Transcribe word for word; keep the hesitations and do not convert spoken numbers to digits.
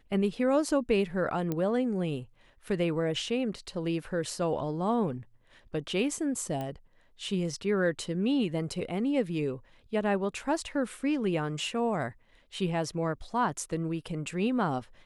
And the heroes obeyed her unwillingly, for they were ashamed to leave her so alone. But Jason said, "She is dearer to me than to any of you, yet I will trust her freely on shore. She has more plots than we can dream of,